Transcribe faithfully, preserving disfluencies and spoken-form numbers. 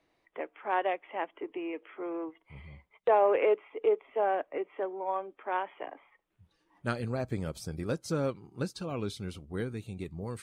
Their products have to be approved. Mm-hmm. So it's it's a it's a long process. Now, in wrapping up, Cindy, let's uh, let's tell our listeners where they can get more